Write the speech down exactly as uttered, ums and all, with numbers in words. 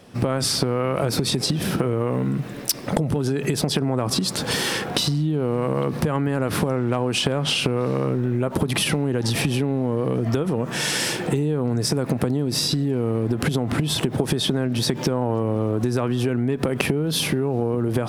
Espace euh, associatif euh, composé essentiellement d'artistes qui euh, permet à la fois la recherche, euh, la production et la diffusion euh, d'œuvres, et euh, on essaie d'accompagner aussi euh, de plus en plus les professionnels du secteur euh, des arts visuels, mais pas que, sur euh, le versant